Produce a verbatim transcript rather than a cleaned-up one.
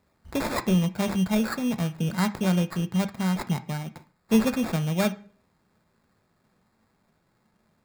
This has been a presentation of the Archaeology Podcast Network, visited from the web